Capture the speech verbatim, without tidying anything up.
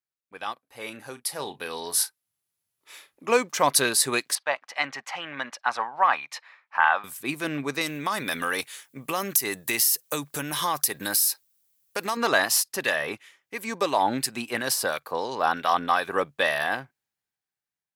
without paying hotel bills. Globetrotters who expect entertainment as a right have, even within my memory, blunted this open-heartedness. But nonetheless, today, if you belong to the inner circle and are neither a bear